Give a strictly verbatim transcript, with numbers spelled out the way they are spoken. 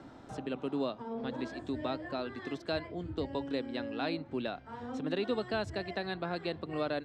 sembilan puluh dua. Majlis itu bakal diteruskan untuk program yang lain pula. Sementara itu, bekas kaki tangan bahagian pengeluaran